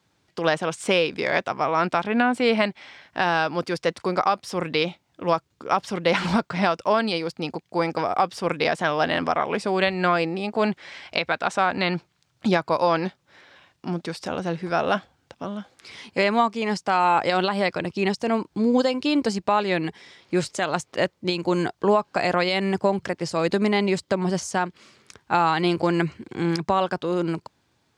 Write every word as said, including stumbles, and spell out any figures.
tulee sellaista savior tavallaan tarinaa siihen, äh, mutta just, että kuinka absurdi, luok, absurdeja luokkajaot on ja just niin kuin kuinka absurdia sellainen varallisuuden noin niin kuin epätasainen jako on, mutta just sellaisella hyvällä tavalla. Joo, ja mua kiinnostaa ja on lähiaikoina kiinnostanut muutenkin tosi paljon just sellaista, että niin kuin luokkaerojen konkretisoituminen just tommosessa äh, niin kuin mm, palkatun